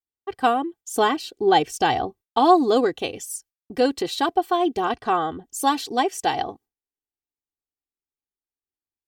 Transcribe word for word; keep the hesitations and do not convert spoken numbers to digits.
dot com slash lifestyle, all lowercase. Go to shopify dot com slash lifestyle.